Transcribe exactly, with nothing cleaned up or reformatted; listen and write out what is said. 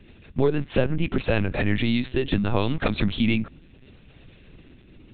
More than seventy percent of energy usage in the home comes from heating.